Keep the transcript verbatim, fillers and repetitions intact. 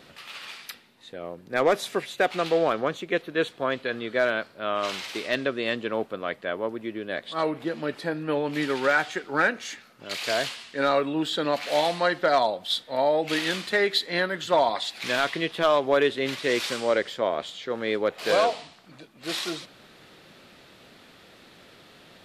So now what's for step number one? Once you get to this point and you got a, um, the end of the engine open like that, what would you do next? I would get my ten millimeter ratchet wrench. Okay. And I would loosen up all my valves, all the intakes and exhaust. Now how can you tell what is intakes and what exhaust? Show me what the... Well, th this is...